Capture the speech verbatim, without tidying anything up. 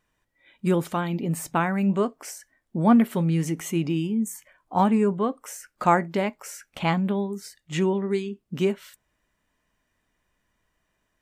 You'll find inspiring books, wonderful music C Ds, audiobooks, card decks, candles, jewelry, gifts.